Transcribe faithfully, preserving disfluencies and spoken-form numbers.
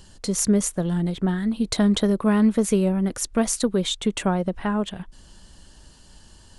To dismiss the learned man, he turned to the Grand Vizier and expressed a wish to try the powder.